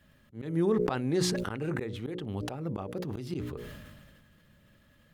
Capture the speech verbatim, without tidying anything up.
مےٚ میوٗل پننِس انڈر گریجویٹ مطالعہٕ باپتھ وظیفہٕ